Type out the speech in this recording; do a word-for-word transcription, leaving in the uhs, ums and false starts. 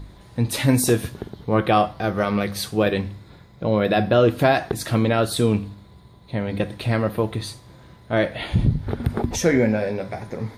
intensive workout ever. I'm like sweating. Don't worry, that belly fat is coming out soon. Can't even get the camera focused. Alright, I'll show you in the, in the bathroom.